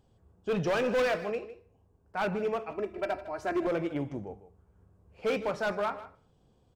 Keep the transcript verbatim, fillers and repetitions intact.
যদি জয়েন কৰে আপুনি তাৰ বিনিময়ত আপুনি কিবা এটা পইচা দিব লাগে ইউটিউবক সেই পইচাৰ পৰা